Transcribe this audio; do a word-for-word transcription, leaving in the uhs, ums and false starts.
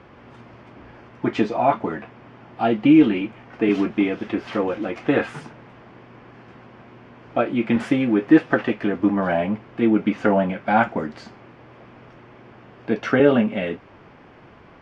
which is awkward. Ideally, they would be able to throw it like this. But you can see with this particular boomerang, they would be throwing it backwards. The trailing edge